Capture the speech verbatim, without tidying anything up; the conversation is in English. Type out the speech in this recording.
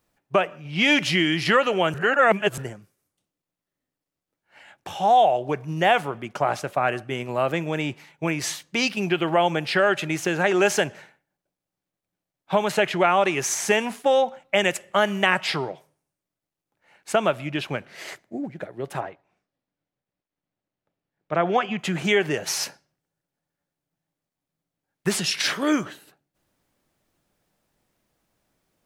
But you Jews, you're the ones that are amidst them. Paul would never be classified as being loving when he when he's speaking to the Roman church and he says, hey, listen, homosexuality is sinful and it's unnatural. Some of you just went, ooh, you got real tight. But I want you to hear this. This is truth.